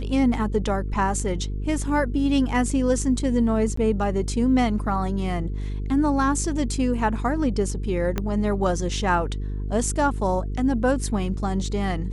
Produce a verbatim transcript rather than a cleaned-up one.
in at the dark passage, his heart beating as he listened to the noise made by the two men crawling in, and the last of the two had hardly disappeared when there was a shout, a scuffle, and the boatswain plunged in.